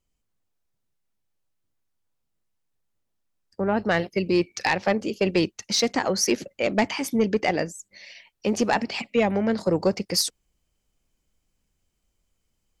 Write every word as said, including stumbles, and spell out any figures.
ونقعد مع في البيت، عارفه انت، في البيت الشتاء او الصيف بتحس ان البيت ألذ. انت بقى بتحبي عموما خروجاتك الص...